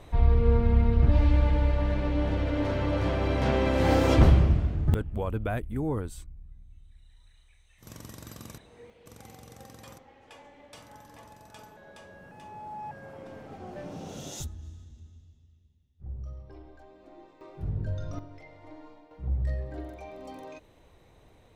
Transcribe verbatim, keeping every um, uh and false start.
But what about yours?